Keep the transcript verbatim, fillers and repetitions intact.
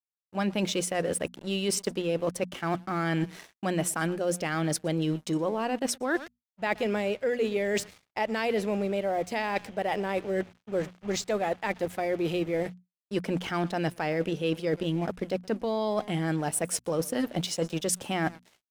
one thing she said is like, you used to be able to count on when the sun goes down is when you do a lot of this work. Back in my early years, at night is when we made our attack, but at night we're we're we're still got active fire behavior. You can count on the fire behavior being more predictable and less explosive. And she said, you just can't